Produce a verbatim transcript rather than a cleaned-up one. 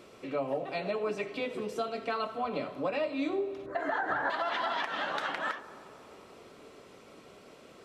ago, and there was a kid from Southern California. Was that you?